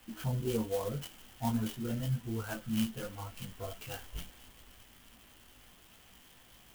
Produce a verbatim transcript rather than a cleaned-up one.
From the award honors women who have made their mark in broadcasting.